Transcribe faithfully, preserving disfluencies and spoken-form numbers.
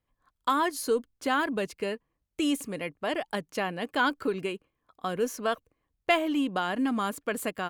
آج صبح چار بج کر تیس منٹ پر اچانک آنکھ کھل گئی اور اس وقت پہلی بار نماز پڑھ سکا۔